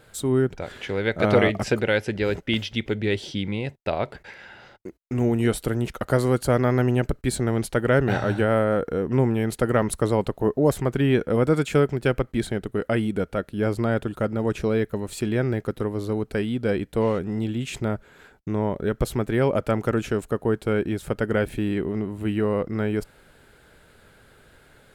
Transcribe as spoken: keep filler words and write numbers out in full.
Так, человек, который а, собирается делать пи эйч ди по биохимии, так. Ну, у нее страничка. Оказывается, она на меня подписана в Инстаграме, а я... Ну, мне Инстаграм сказал такой: о, смотри, вот этот человек на тебя подписан. Я такой: Аида. Так, я знаю только одного человека во вселенной, которого зовут Аида, и то не лично, но я посмотрел, а там, короче, в какой-то из фотографий в ее... на ее...